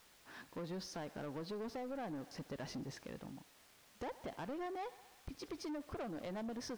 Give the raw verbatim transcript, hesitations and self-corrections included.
ごじゅっさいからごじゅうごさいぐらいの設定らしいんですけれども、だってあれがね、ピチピチの黒のエナメルスー